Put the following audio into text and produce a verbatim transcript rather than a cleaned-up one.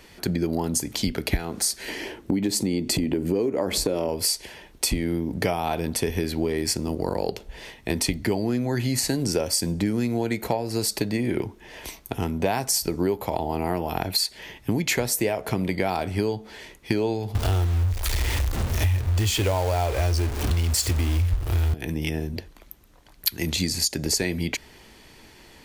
to be the ones that keep accounts. We just need to devote ourselves to God and to his ways in the world, and to going where he sends us and doing what he calls us to do. Um, that's the real call on our lives. And we trust the outcome to God. He'll, he'll um, dish it all out as it needs to be uh, in the end. And Jesus did the same. He